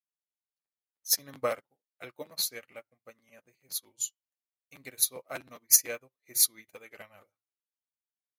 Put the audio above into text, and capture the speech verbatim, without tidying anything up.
Sin embargo, al conocer la Compañía de Jesús, ingresó al noviciado jesuita de Granada.